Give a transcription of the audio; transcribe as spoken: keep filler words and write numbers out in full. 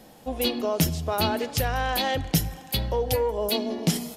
Moving 'cause it's party time. Oh, oh, oh.